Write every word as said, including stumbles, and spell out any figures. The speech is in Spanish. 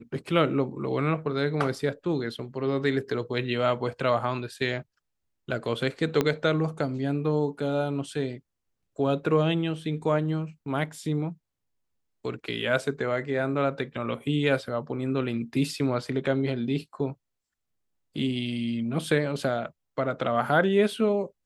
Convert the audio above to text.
Es que lo, lo, lo bueno de los portátiles, como decías tú, que son portátiles, te los puedes llevar, puedes trabajar donde sea. La cosa es que toca estarlos cambiando cada, no sé, cuatro años, cinco años máximo, porque ya se te va quedando la tecnología, se va poniendo lentísimo, así le cambias el disco. Y no sé, o sea, para trabajar y eso,